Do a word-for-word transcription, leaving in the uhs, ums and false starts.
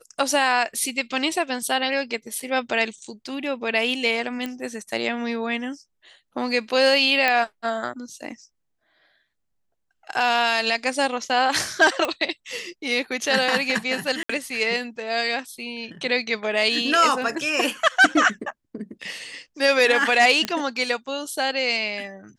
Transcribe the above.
O sea, si te pones a pensar algo que te sirva para el futuro, por ahí leer mentes estaría muy bueno. Como que puedo ir a, a, no sé, a la Casa Rosada arre, y escuchar a ver qué piensa el presidente, algo así. Creo que por ahí No, eso... ¿para qué? No, pero por ahí como que lo puedo usar, eh,